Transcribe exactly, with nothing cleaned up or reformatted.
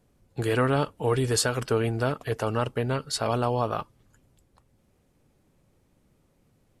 Gerora hori desagertu egin da eta onarpena zabalagoa da.